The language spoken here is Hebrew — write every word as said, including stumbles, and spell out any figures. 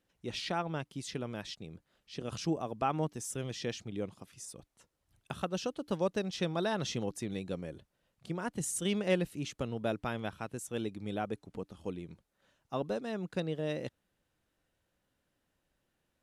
ישר מהכיס של המעשנים, שרכשו ארבע מאות עשרים ושש מיליון חפיסות. החדשות הטובות הן שמלא אנשים רוצים להיגמל. כמעט עשרים אלף איש פנו ב-אלפיים ואחת עשרה לגמילה בקופות החולים. הרבה מהם כנראה